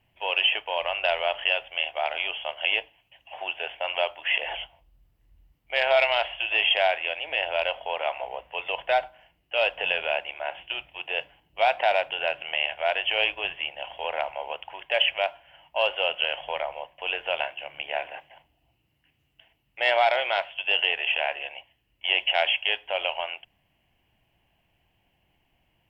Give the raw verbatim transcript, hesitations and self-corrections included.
بارش باران در برخی از محورهای استانهای خوزستان و بوشهر. محور مسدود شهریانی، محور خرم‌آباد. بلدختر تا اطلاع بعدی مسدود بوده و تردد از محور جایگزین خرم‌آباد کوهتش و آزادراه خرم‌آباد پل زال انجام می‌گردد. محورهای مسدود غیر شهریانی: یک کشگر تا لغان